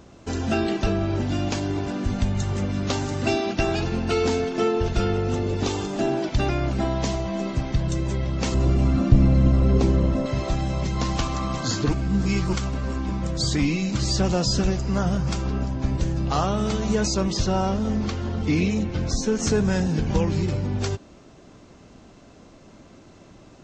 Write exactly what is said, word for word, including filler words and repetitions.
S drugim si sada sretna, a ja sam sam i srce me boli.